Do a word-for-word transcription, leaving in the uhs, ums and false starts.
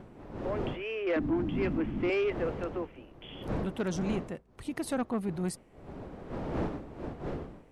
Bom dia, bom dia a vocês e aos seus ouvintes. Doutora Julita, por que, que a senhora convidou esse